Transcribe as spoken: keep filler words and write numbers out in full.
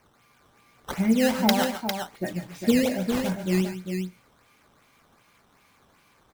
Tell your heart that the fear of suffering